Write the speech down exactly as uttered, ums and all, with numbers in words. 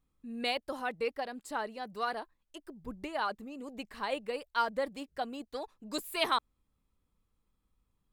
ਮੈਂ ਤੁਹਾਡੇ ਕਰਮਚਾਰੀਆਂ ਦੁਆਰਾ ਇੱਕ ਬੁੱਢੇ ਆਦਮੀ ਨੂੰ ਦਿਖਾਏ ਗਏ ਆਦਰ ਦੀ ਕਮੀ ਤੋਂ ਗੁੱਸੇ ਹਾਂ।